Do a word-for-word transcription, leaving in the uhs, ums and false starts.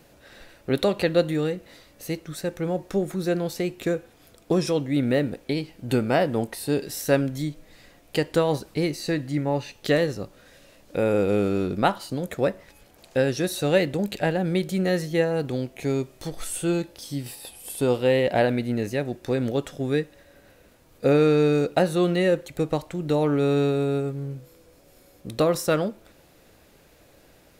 Le temps qu'elle doit durer, c'est tout simplement pour vous annoncer que aujourd'hui même et demain, donc ce samedi quatorze et ce dimanche quinze euh, mars, donc ouais, euh, je serai donc à la Medinasia. Donc euh, pour ceux qui seraient à la Medinasia, vous pourrez me retrouver euh, à zoner un petit peu partout dans le dans le salon.